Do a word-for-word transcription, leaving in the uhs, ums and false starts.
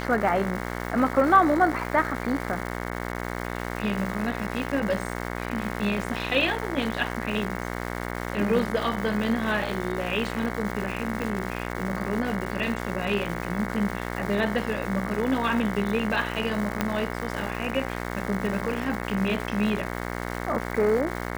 مش وجعاني. المكرونه عموما بحسها خفيفه. هي المكرونه خفيفه بس هي صحيا هي مش احسن حاجه. الرز افضل منها العيش، وانا كنت بحب المكرونه بطريقه مش طبيعيه. يعني كان ممكن اتغدى في المكرونه واعمل بالليل بقى حاجه مكرونه وايت صوص او حاجه، فكنت باكلها بكميات كبيره. اوكي